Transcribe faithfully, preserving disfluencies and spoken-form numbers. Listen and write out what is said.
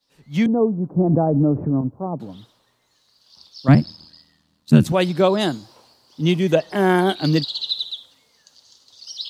You know you can't diagnose your own problem, right? So that's why you go in and you do the uh and the